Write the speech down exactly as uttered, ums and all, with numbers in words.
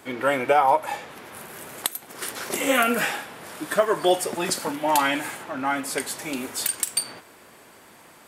and drain it out. And the cover bolts, at least for mine, are nine sixteenths.